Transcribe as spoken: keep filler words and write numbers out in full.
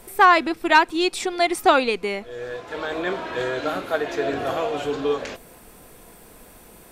Sahibi Fırat Yiğit şunları söyledi. E, temennim e, daha kaliteli, daha huzurlu